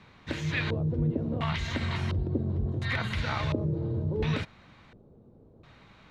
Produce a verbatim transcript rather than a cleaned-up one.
Вот мне нож сказала.